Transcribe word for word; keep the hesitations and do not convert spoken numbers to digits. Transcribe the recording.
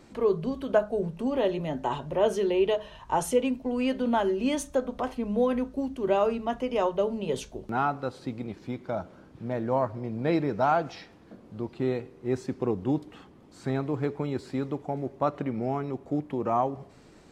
produto da cultura alimentar brasileira, a ser incluído na lista do patrimônio cultural e material da Unesco. Nada significa melhor mineiridade do que esse produto sendo reconhecido como patrimônio cultural